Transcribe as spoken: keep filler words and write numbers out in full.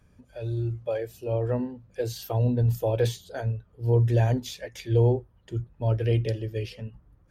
L. biflorum is found in forests and woodlands at low to moderate elevation.